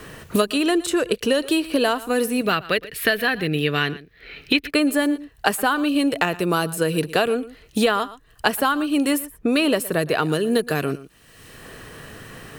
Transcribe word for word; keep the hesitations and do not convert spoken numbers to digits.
वकीलن چھُ اخلٲقی خلاف ورزی باپتھ سزا دِنہٕ یِوان یِتھ کٔنۍ زن اسامہِ ہُنٛد اعتماد ظٲہِر کرُن یا اسامہِ ہٕنٛدِس میلس ردِعمل نہٕ کرُن۔